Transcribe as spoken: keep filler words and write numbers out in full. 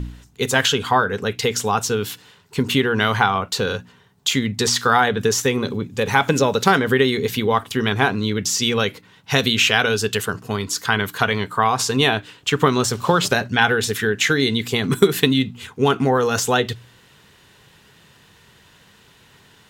it's actually hard. It like takes lots of computer know-how to to describe this thing that we, that happens all the time. Every day, you, if you walked through Manhattan, you would see like heavy shadows at different points kind of cutting across. And yeah, to your point, Melissa, of course that matters if you're a tree and you can't move and you want more or less light.